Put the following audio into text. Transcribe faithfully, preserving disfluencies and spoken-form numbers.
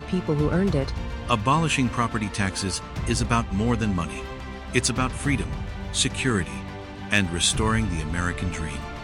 people who earned it. Abolishing property taxes is about more than money. It's about freedom, security, and restoring the American dream.